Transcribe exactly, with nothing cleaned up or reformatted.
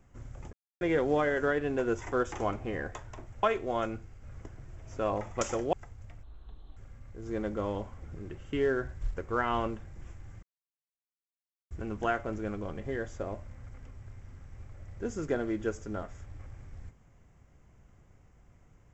gonna get wired right into this first one here. White one. So, but the white is gonna go into here, the ground, and the black one's gonna go into here. So this is gonna be just enough.